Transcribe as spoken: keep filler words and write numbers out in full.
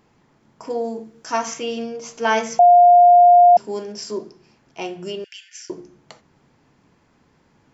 Kuih Kaswi sliced Bee Hoon Soup and green bean soup